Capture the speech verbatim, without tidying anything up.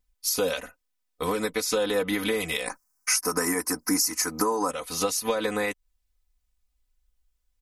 «Сэр, вы написали объявление, что даете тысячу долларов за сваленное...»